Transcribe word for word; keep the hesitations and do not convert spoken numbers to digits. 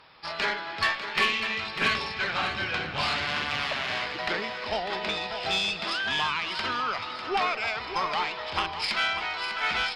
He's Mister Hundred and One. They call me, he's miser. Whatever I touch